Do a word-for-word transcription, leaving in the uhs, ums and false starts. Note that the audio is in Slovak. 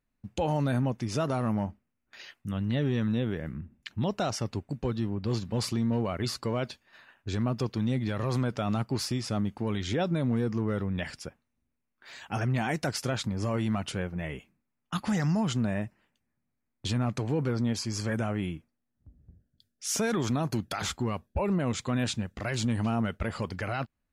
Pohonné hmoty zadarmo. No neviem, neviem. Motá sa tu ku podivu dosť moslimov a riskovať, že ma to tu niekde rozmetá na kusy, sa mi kvôli žiadnemu jedlu veru nechce. Ale mňa aj tak strašne zaujíma, čo je v nej. Ako je možné, že na to vôbec nie si zvedavý? Ser už na tú tašku a poďme už konečne preč, nech máme prechod k rad.